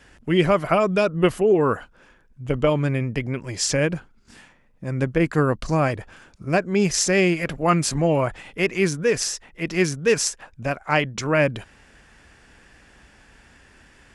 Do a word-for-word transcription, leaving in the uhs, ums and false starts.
"We have had that before," the bellman indignantly said. And the baker replied, "Let me say it once more. It is this, it is this that I dread."